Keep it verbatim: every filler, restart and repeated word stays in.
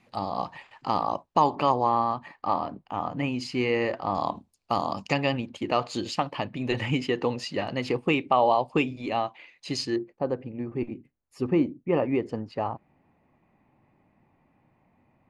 啊啊报告啊啊啊那一些啊啊刚刚你提到纸上谈兵的那一些东西啊，那些汇报啊会议啊，其实它的频率会只会越来越增加。